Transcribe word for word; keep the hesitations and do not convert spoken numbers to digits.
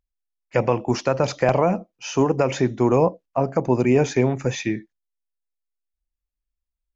Cap al costat esquerre surt del cinturó el que podria ser un feixí.